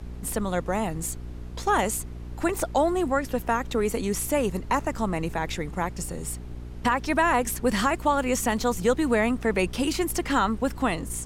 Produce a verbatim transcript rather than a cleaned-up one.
similar brands. Plus, Quince only works with factories that use safe and ethical manufacturing practices. Pack your bags with high-quality essentials you'll be wearing for vacations to come with Quince.